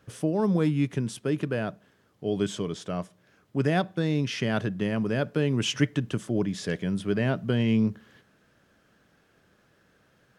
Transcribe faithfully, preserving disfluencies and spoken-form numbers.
A forum where you can speak about all this sort of stuff without being shouted down, without being restricted to forty seconds, without being